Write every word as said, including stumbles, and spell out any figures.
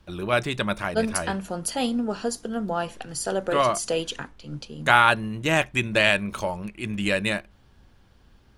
หรือว่าที่จะมาถ่ายในไทย Lunt and Fontaine were husband and wife and a celebrated stage acting team การแยกดินแดนของอินเดียเนี่ย